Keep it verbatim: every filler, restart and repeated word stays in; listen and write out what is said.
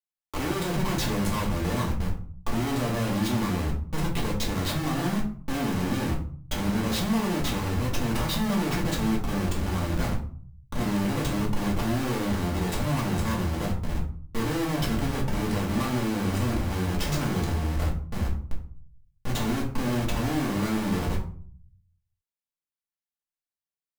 일부터 똑같이 사업하면 보유자가 이십만 원, 회사비 가치가 십만 원, 이러면 정부가 십만 원을 지원해서 총 사십만 원의 회사 적립금을 제공합니다. 그리고 회사 적립금을 보유자의 경우에 사용하는 사업입니다. 예외에는 중소기업 보유자 이만 명의 우선 보유를 추진할 예정입니다. 적립금은 경영 논란인데요.